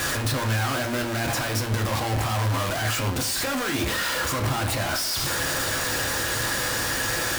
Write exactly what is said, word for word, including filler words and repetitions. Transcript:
until now, and then that ties into the whole problem of actual discovery for podcasts.